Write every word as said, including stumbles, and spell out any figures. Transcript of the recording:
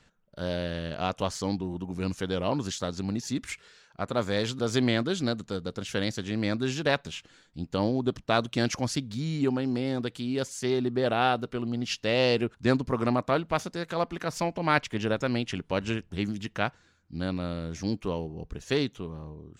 é, a atuação do, do governo federal nos estados e municípios através das emendas, né, da, da transferência de emendas diretas. Então, o deputado que antes conseguia uma emenda que ia ser liberada pelo Ministério dentro do programa tal, ele passa a ter aquela aplicação automática diretamente. Ele pode reivindicar, né, na, junto ao, ao prefeito, aos